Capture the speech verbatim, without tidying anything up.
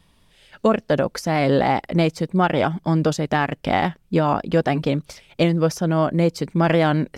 ortodokseille Neitsyt Maria on tosi tärkeä ja jotenkin, ei nyt voi sanoa Neitsyt Marian